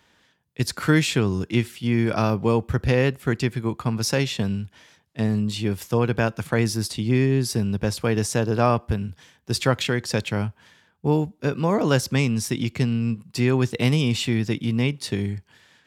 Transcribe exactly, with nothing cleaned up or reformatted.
It's crucial if you are well prepared for a difficult conversation and you've thought about the phrases to use and the best way to set it up and the structure, et cetera. Well, it more or less means that you can deal with any issue that you need to.